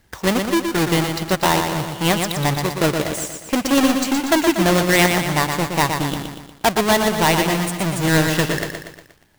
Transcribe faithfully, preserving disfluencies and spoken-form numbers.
Clinically proven to provide enhanced mental focus, containing two hundred milligrams of natural caffeine, a blend of vitamins and zero sugar.